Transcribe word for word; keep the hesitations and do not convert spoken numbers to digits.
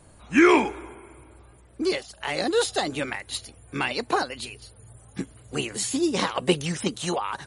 You! Yes, I understand, Your Majesty. My apologies. We'll see how big you think you are